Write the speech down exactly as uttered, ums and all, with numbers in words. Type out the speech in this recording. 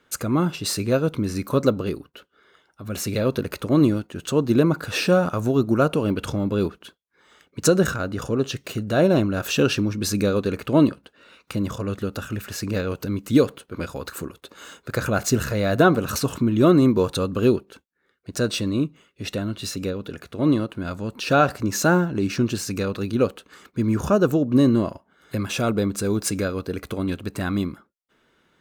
הסכמה שסיגריות מזיקות לבריאות, אבל סיגריות אלקטרוניות יוצרות דילמה קשה עבור רגולטורים בתחום הבריאות. מצד אחד יכול להיות שכדאי להם לאפשר שימוש בסיגריות אלקטרוניות, כן יכולות להיות תחליף לסיגריות אמיתיות במרכאות כפולות, וכך להציל חיי אדם ולחסוך מיליונים בהוצאות בריאות. מצד שני, יש טענות שסיגריות אלקטרוניות מהוות שער כניסה לעישון של סיגריות רגילות, במיוחד עבור בני נוער, למשל באמצעות סיגריות אלקטרוניות בטעמים.